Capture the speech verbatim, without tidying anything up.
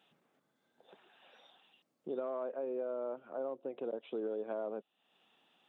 You know, I I, uh, I don't think it actually really had.